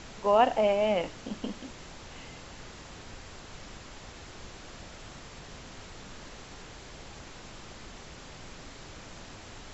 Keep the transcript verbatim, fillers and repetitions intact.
Agora é.